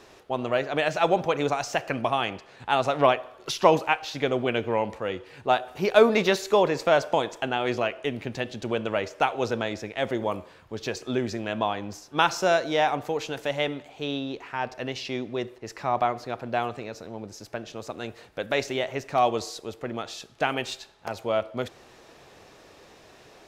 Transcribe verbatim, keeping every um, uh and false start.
won the race. I mean, at one point he was like a second behind, and I was like, right, Stroll's actually going to win a Grand Prix. Like, he only just scored his first points, and now he's like in contention to win the race. That was amazing. Everyone was just losing their minds. Massa, yeah, unfortunate for him, he had an issue with his car bouncing up and down. I think he had something wrong with the suspension or something. But basically, yeah, his car was was pretty much damaged, as were most.